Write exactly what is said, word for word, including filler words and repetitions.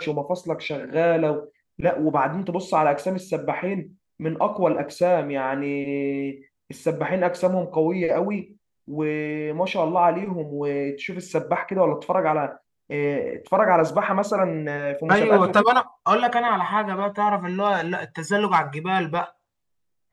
ومفاصلك شغاله. لا وبعدين تبص على اجسام السباحين من اقوى الاجسام يعني. السباحين اجسامهم قويه قوي وما شاء الله عليهم. وتشوف السباح كده ولا تتفرج على اه، اتفرج على سباحه مثلا اه، في مسابقات ايوه، طب وكده. انا اقول لك انا على حاجه بقى، تعرف اللي هو لا، التزلج على الجبال بقى.